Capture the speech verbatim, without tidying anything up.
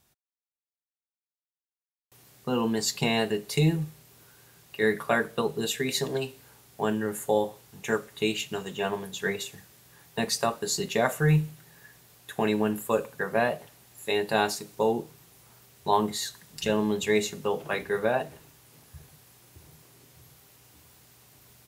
Little Miss Canada two. Gary Clark built this recently. Wonderful interpretation of the gentleman's racer. Next up is the Jeffrey. twenty-one foot Gravette. Fantastic boat. Longest gentleman's racer built by Gravette.